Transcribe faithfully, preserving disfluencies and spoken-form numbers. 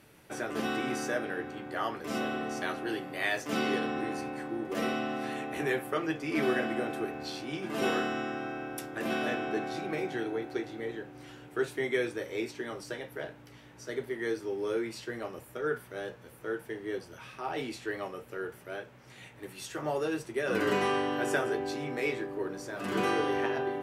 It sounds a D seven or a D dominant seven. It sounds really nasty in a bluesy, cool way. And then from the D, we're going to be going to a G chord. And, and the G major, the way you play G major, first finger goes to the A string on the second fret. Second finger goes to the low E string on the third fret. The third finger goes to the high E string on the third fret. And if you strum all those together, that sounds a G major chord, and it sounds really, really happy.